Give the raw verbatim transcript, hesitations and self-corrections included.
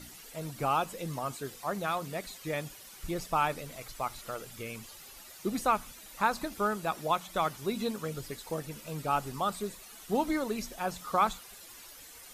and Gods and Monsters are now next-gen P S five and Xbox Scarlet games. Ubisoft has confirmed that Watch Dogs Legion, Rainbow Six Quarantine, and Gods and Monsters will be released as cross